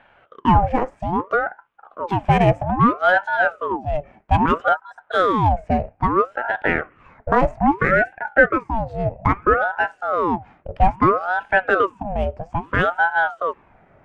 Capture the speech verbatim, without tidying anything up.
Eu já sinto diferença no meu dia a dia, assim, de ter mais consciência, então, mas uma vez que eu decidi dar conta, assim, em questão de fortalecimento, você faz isso.